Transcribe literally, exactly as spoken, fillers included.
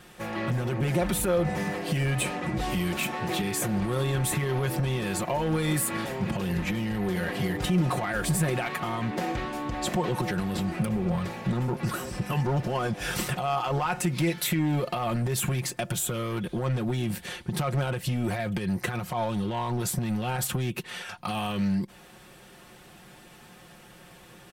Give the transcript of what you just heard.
Another big episode. Huge, huge. Jason Williams here with me as always. I'm Paul Younger Junior We are here. Team Inquirer, Cincinnati dot com. Support local journalism, number one. Number number one. Uh, a lot to get to on um, this week's episode. One that we've been talking about if you have been kind of following along, listening last week. Um,